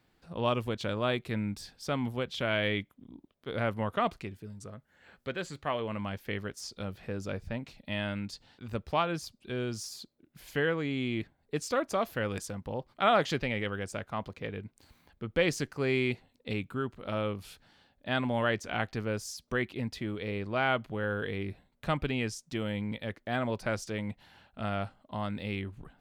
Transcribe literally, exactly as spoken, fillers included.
a lot of which I like and some of which I have more complicated feelings on. But this is probably one of my favorites of his, I think. And the plot is is fairly... It starts off fairly simple. I don't actually think it ever gets that complicated. But basically, a group of animal rights activists break into a lab where a company is doing animal testing uh, on a